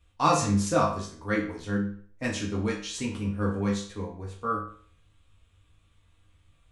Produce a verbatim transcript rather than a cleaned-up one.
Oz himself is the great wizard, answered the witch, sinking her voice to a whisper.